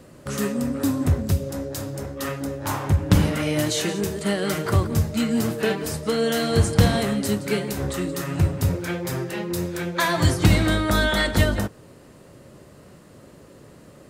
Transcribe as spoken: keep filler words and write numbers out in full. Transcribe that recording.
Maybe I should have called you first, but I was dying to get to you. I was dreaming while I jumped.